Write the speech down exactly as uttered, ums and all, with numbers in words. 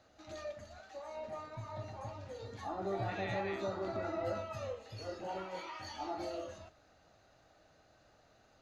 আমাদের ঢাকা শহরে আমাদের